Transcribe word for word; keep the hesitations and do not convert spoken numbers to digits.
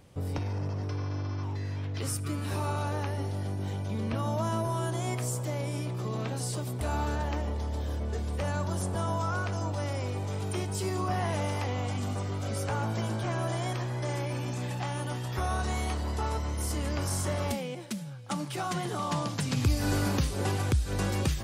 It's been hard, you know I wanted to stay, caught us off guard, but there was no other way. Did you wait? 'Cause I've been counting the days, and I've got it up to say I'm coming home to you.